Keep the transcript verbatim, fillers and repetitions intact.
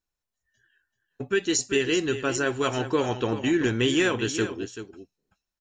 On peut espérer ne pas avoir encore entendu le meilleur de ce groupe.